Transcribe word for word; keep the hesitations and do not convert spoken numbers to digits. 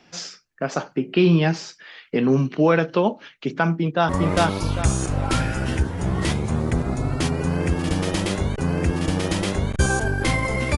casas pequeñas en un puerto que están pintadas, pintadas, pintadas.